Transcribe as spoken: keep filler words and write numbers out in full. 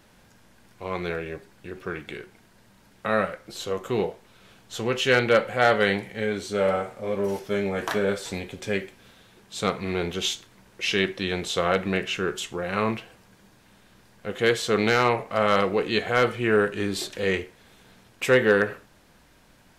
on there, you're, you're pretty good. Alright, so cool. So what you end up having is uh, a little thing like this, and you can take something and just shape the inside to make sure it's round. Okay, so now uh, what you have here is a trigger